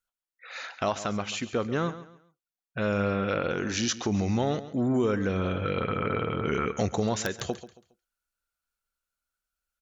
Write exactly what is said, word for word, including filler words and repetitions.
Alors ça marche super bien euh, jusqu'au moment où euh, le, on commence à être trop